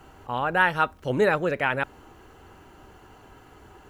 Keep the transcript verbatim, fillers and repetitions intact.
อ๋อได้ครับผมนี่แหละผู้จัดการครับ